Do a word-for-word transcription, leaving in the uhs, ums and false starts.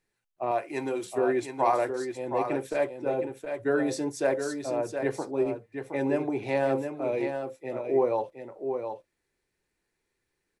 uh, in those various uh, in products, those various and products, they can affect, and uh, they can affect various uh, insects, various uh, insects differently. Uh, differently. And then we have, and then we uh, have an uh, oil, an oil.